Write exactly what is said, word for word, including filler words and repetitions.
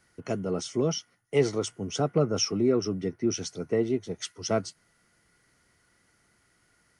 El mercat de les flors és responsable d'assolir els objectius estratègics exposats.